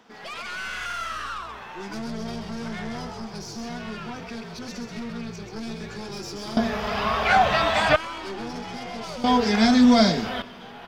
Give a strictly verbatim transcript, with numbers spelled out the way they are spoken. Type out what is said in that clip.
We know you're all real warm from the sun. We might get just a few minutes of rain to cool us off. It won't affect the show in any way.